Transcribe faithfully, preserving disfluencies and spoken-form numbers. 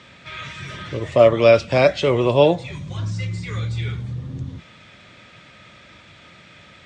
Little fiberglass patch over the hole.